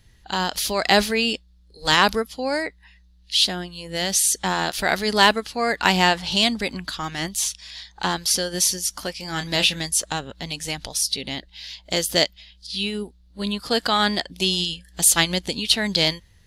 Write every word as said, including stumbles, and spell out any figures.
uh, for every lab report, showing you this, uh, for every lab report I have handwritten comments. Um, so this is clicking on measurements of an example student, is that you, when you click on the assignment that you turned in,